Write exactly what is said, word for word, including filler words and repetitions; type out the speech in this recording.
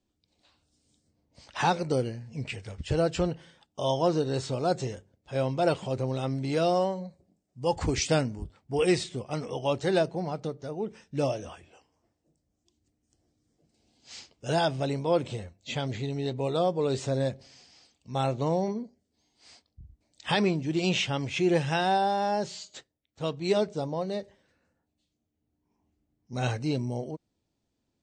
حق داره این کتاب. چرا؟ چون آغاز رسالت پیامبر خاتم الانبیا با کشتن بود. بعثت ان اقاتلکم حتی تقول لا اله الا الله. برای اولین بار که شمشیر میره بالا بالای سر مردم، همینجوری این شمشیر هست تا بیاد زمان مهدی موعود.